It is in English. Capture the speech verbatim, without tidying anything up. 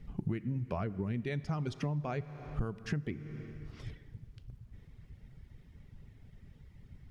Written by Roy and Dan Thomas, drawn by Herb Trimpe.